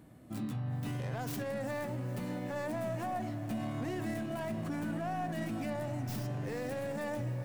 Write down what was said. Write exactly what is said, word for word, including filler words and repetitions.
And I say, hey, hey, hey, living like we're renegades. Hey, hey.